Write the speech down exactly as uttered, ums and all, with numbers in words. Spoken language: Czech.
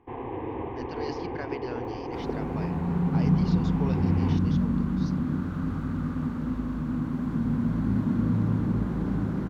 Metro jezdí pravidelněji než tramvaje a i ty jsou spolehlivější než autobusy.